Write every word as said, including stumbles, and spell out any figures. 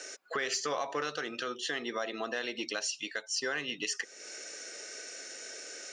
Questo ha portato all'introduzione di vari modelli di classificazione e di descrizione